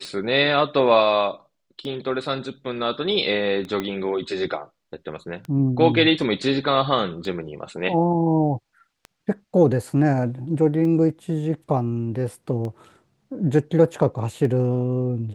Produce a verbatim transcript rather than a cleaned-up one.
すね。あとは、筋トレさんじゅっぷんの後に、えージョギングをいちじかんやってますね。うんうん。合計でいつもいちじかんはんジムにいますね。おー、結構ですね。ジョギングいちじかんですと、じゅっキロ近く走るん